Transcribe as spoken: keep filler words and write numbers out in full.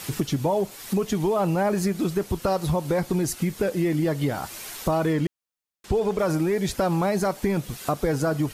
O futebol motivou a análise dos deputados Roberto Mesquita e Eli Aguiar. Para Eli, o povo brasileiro está mais atento, apesar de o